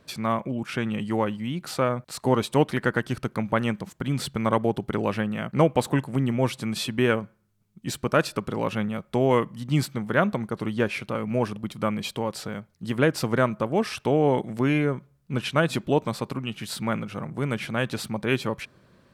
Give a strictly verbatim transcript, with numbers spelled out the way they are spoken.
на улучшение ю ай ю экс, скорость отклика каких-то компонентов, в принципе, на работу приложения. Но поскольку вы не можете на себе испытать это приложение, то единственным вариантом, который я считаю может быть в данной ситуации, является вариант того, что вы начинаете плотно сотрудничать с менеджером, вы начинаете смотреть вообще